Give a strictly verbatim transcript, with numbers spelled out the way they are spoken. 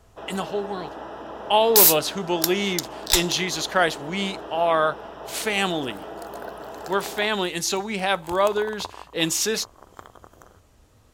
in the whole world. All of us who believe in Jesus Christ, we are family. We're family, and so we have brothers and sisters